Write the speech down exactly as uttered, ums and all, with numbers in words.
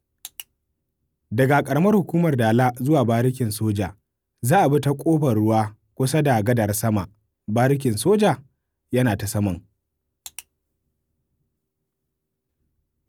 Daga ƙaramar hukumar Dala zuwa barikin soja, za a bi ta ƙofar ruwa kusa da gadar sama. Barikin soja yana ta saman.